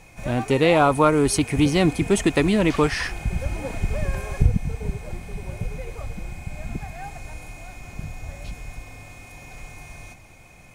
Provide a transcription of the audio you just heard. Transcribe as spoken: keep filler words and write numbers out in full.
T'as intérêt à avoir sécurisé un petit peu ce que tu as mis dans les poches.